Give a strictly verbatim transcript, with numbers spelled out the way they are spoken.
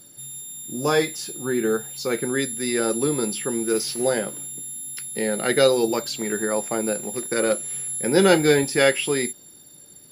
light reader, so I can read the uh, lumens from this lamp. And I got a little lux meter here, I'll find that and we'll hook that up. And then I'm going to actually